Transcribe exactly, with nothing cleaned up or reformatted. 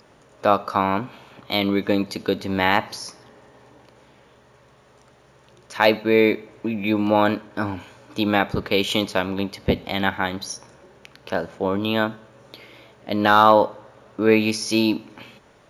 dot com, and we're going to go to maps, type where you want um, the map location. So I'm going to put Anaheim, California, and now where you see